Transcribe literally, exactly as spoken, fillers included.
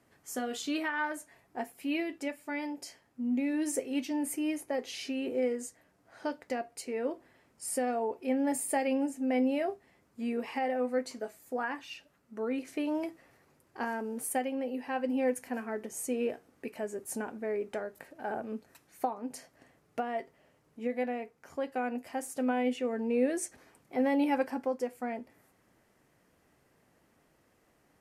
So she has a few different news agencies that she is hooked up to. So in the settings menu, you head over to the flash briefing um, setting that you have in here. It's kind of hard to see because it's not very dark um, font, but you're gonna click on customize your news, and then you have a couple different